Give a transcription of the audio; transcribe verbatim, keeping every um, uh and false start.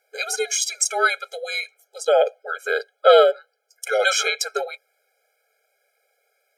it was an interesting story, but the wait was not worth it. Um, gotcha. No shade to the wait.